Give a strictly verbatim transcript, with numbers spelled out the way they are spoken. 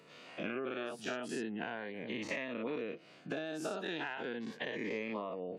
and everybody else jumps in and with it, then something happened at game level.